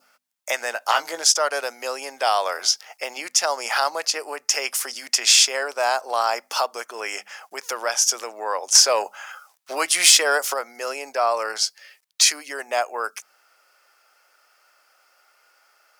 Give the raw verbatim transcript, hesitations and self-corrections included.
and then I'm going to start at a million dollars, and you tell me how much it would take for you to share that lie publicly with the rest of the world. So would you share it for a million dollars to your network?